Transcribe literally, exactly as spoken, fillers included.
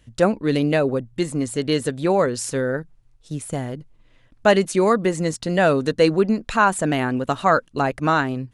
"Don't really know what business it is of yours, sir," he said, "but it's your business to know that they wouldn't pass a man with a heart like mine."